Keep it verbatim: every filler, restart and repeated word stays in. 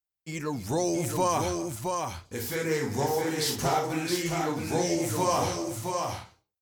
Need a rover. If it ain't rolling, it's probably a rover.